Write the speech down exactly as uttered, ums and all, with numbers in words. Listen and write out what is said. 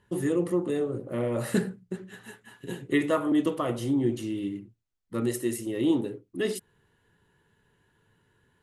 resolveram o problema. Ah, ele tava meio dopadinho de, da anestesia ainda. Mas